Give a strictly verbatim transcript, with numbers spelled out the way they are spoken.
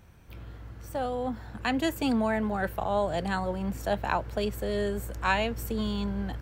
So I'm just seeing more and more fall and Halloween stuff out places. I've seen